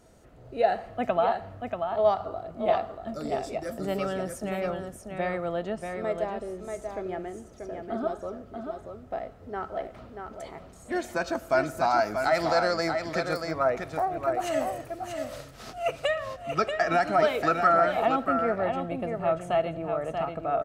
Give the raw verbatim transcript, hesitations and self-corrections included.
Yeah. Like a lot? Yeah. Like a lot? A lot, a lot. A yeah. lot, a lot. Oh, yeah, yeah. yeah. Is anyone in this scenario, in this scenario very religious? Very my religious? Dad is my dad from Yemen. From so Yemen. He's uh-huh. Muslim. He's uh-huh. Muslim. But not like, not like. Text. You're such a fun You're size. A fun I literally I could just be like, could just be like, hey, come on. Look, and I can like flipper. I don't think you're a virgin because of how excited you were to talk about